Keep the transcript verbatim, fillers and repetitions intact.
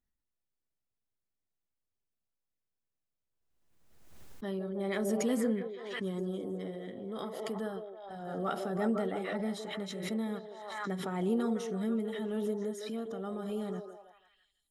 ايوه، يعني قصدك لازم يعني ن- نقف كده آه، وقفة جامدة لأي حاجة ش- احنا شايفينها نافعة لينا، ومش مهم ان احنا نرضي الناس فيها طالما هي نافعة.